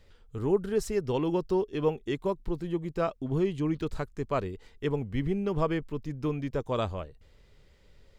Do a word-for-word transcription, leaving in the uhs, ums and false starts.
Road রেসে দলগত এবং একক প্রতিযোগিতা উভয়ই জড়িত থাকতে পারে এবং বিভিন্নভাবে প্রতিদ্বন্দ্বিতা করা হয়।